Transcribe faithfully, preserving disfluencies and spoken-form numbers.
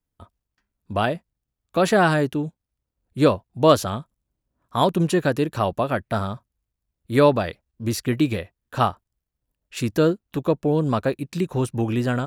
बाय, कशें आहाय तूं? यो, बस आं. हांव तुमचेखातीर खावपाक हाडटां हां. यो बाय, बिस्किटी घे, खा. शीतल, तुका पळोवन म्हाका इतली खोस भोगली जाणा.